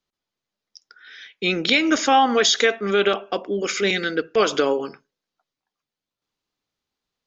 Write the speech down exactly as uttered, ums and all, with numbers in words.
Yn gjin gefal mei sketten wurde op oerfleanende postdogen.